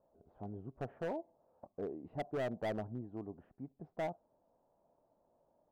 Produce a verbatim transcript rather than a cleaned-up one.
es war eine super Show. Ich habe ja da noch nie Solo gespielt bis da.